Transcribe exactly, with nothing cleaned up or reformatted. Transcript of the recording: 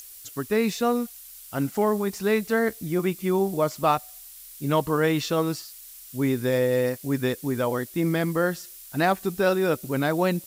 transportation, and four weeks later, U B Q was back in operations with uh, with the, with our team members. And I have to tell you that when I went